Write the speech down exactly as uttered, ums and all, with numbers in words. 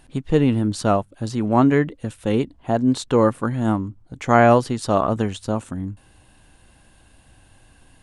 He pitied himself as he wondered if fate had in store for him the trials he saw others suffering.